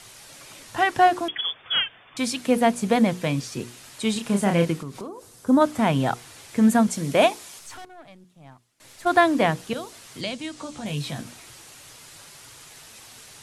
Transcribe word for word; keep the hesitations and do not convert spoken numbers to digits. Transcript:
팔팔공 주식회사 지벤에프엔씨, 주식회사 레드구구, 금호타이어, 금성침대, 천호앤케어, 초당대학교, 레뷰코퍼레이션.